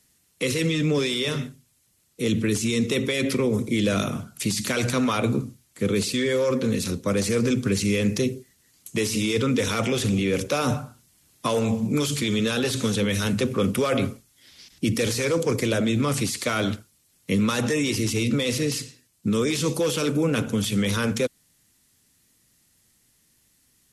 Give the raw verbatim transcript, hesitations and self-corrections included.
Ese mismo día, el presidente Petro y la fiscal Camargo, que recibe órdenes al parecer del presidente, decidieron dejarlos en libertad a unos criminales con semejante prontuario. Y tercero, porque la misma fiscal en más de dieciséis meses no hizo cosa alguna con semejante